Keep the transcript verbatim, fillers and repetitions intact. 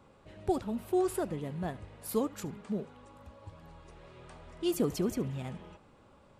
不同肤色的人们所瞩目。一九九九年，